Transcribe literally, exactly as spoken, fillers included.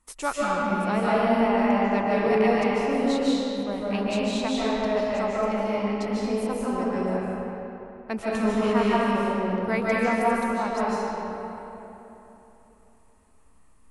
struck me as I lay in bed that we were out of foolish for an ancient shepherd had dropped in and taken supper with us, and for told heaven great disaster to us.